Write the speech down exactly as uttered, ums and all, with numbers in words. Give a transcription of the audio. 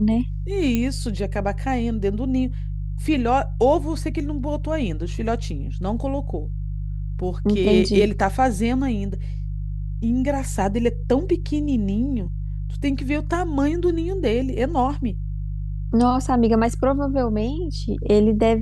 né. Isso, de acabar caindo dentro do ninho. Filho ovo eu sei que ele não botou ainda, os filhotinhos, não colocou, porque Entendi. ele tá fazendo ainda. E engraçado, ele é tão pequenininho, tu tem que ver o tamanho do ninho dele, enorme. Nossa, amiga, mas provavelmente ele deve